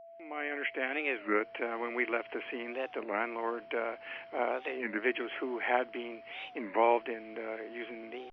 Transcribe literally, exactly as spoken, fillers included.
My understanding is that uh, when we left the scene, that the landlord, uh, uh, the individuals who had been involved in uh, using the